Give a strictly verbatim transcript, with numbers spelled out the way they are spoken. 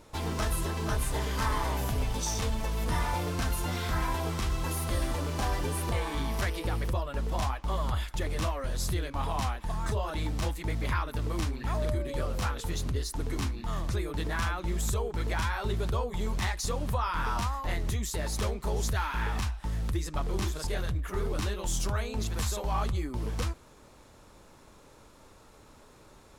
Frankie got me falling apart, uh, Jackie Laura stealing my heart. Claudine Wolf, you make me howl at the moon. Laguna, you're the finest fish in this lagoon. Cleo denial, you so beguile, even though you act so vile. And Deuce says stone cold style. These are my booze, my skeleton crew. A little strange, but so are you.